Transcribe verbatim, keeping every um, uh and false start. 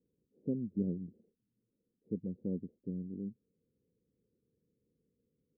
"Some James," said my father sternly.